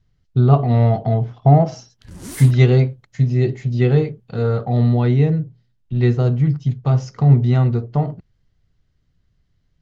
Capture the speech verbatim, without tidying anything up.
Là, en, en France, tu dirais, tu dirais, tu dirais euh, en moyenne, les adultes, ils passent combien de temps?